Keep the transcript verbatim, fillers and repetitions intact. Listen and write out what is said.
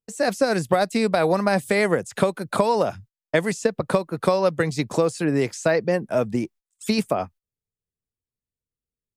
This episode is brought to you by one of my favorites, Coca-Cola. Every sip of Coca-Cola brings you closer to the excitement of the FIFA